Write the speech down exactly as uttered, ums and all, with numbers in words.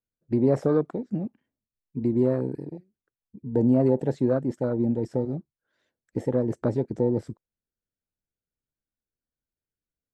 Vivía solo, pues, ¿no? Vivía, eh, venía de otra ciudad y estaba viviendo ahí solo. Ese era el espacio que todos los